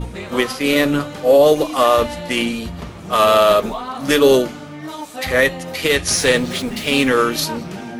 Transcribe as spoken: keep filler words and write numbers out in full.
within all of the um, little pit, pits and containers and